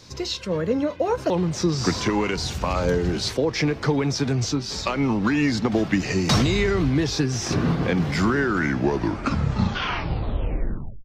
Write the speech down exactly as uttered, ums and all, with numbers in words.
destroyed in your performances. Gratuitous fires, fortunate coincidences, unreasonable behavior, near misses, and dreary weather.